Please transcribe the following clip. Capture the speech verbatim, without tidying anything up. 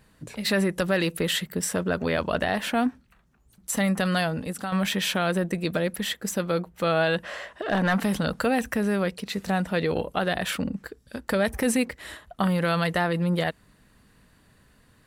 És ez itt a belépési küszöb legújabb adása. Szerintem nagyon izgalmas, és az eddigi belépési küszöbökből nem feltétlenül következő, vagy kicsit rendhagyó adásunk következik, amiről majd Dávid mindjárt